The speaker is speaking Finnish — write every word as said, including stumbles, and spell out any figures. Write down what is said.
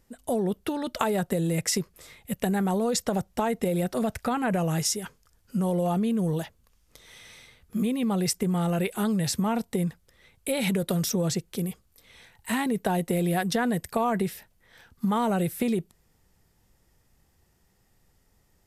ollut tullut ajatelleeksi, että nämä loistavat taiteilijat ovat kanadalaisia. Noloa minulle. Minimalistimaalari Agnes Martin, ehdoton suosikkini. Äänitaiteilija Janet Cardiff, maalari Philip